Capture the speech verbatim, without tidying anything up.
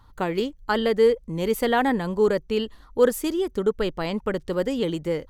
கழி அல்லது நெரிசலான நங்கூரத்தில் ஒரு சிறிய துடுப்பைப் பயன்படுத்துவது எளிது.